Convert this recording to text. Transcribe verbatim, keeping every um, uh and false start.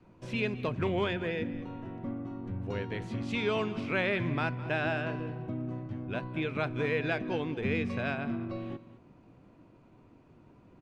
ciento nueve fue decisión rematar las tierras de la Condesa.